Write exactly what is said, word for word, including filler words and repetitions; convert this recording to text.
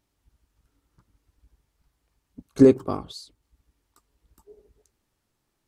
click pause.